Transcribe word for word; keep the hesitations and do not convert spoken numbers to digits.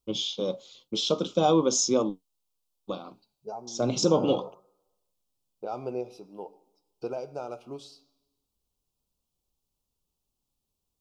مش مش شاطر فيها قوي، بس يلا يا عم. يا بس عم هنحسبها بنقط. يا عم نحسب نقط. تلعبنا على فلوس.